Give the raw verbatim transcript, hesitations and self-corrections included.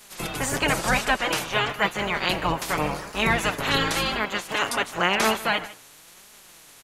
This is gonna break up any junk that's in your ankle from years of pounding or just not much lateral side